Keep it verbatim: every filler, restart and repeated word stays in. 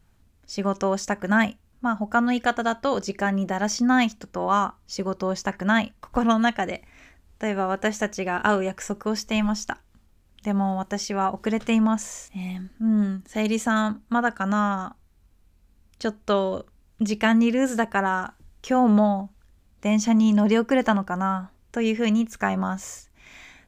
仕事をしたくない。まあ他の言い方だと時間にだらしない人とは仕事をしたくない。心の中で例えば私たちが会う約束をしていました。でも私は遅れています、えー、うんさゆりさんまだかな。ちょっと時間にルーズだから今日も電車に乗り遅れたのかなというふうに使います。